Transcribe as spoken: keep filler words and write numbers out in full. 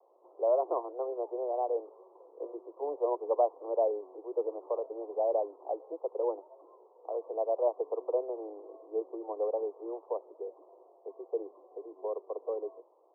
La verdad no, no me imaginé ganar en, en Bicifun, sabemos que capaz no era el circuito que mejor le tenía que caer al, al Fiesta, pero bueno, a veces las carreras te sorprenden y, y hoy pudimos lograr el triunfo, así que estoy feliz, feliz por, por todo el hecho.